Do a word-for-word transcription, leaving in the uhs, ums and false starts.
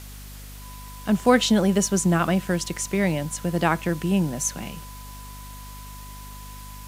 Unfortunately, this was not my first experience with a doctor being this way.